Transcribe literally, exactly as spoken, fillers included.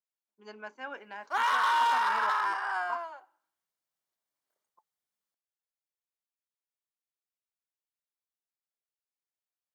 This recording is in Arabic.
من المساوئ إنها تفتكر تفتكر إن هي لوحديها، صح؟